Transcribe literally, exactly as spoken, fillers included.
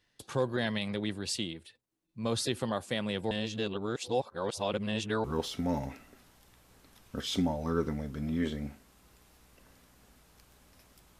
programming that we've received, mostly from our family of real small, or smaller than we've been using.